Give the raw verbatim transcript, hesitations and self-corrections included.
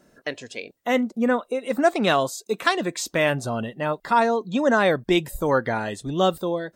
entertained. And, you know, if nothing else, it kind of expands on it. Now, Kyle, you and I are big Thor guys. We love Thor.